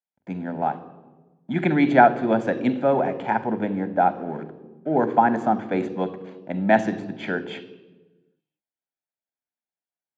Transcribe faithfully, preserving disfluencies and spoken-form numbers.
Vineyard Life. You can reach out to us at info at capital vineyard dot org or find us on Facebook and message the church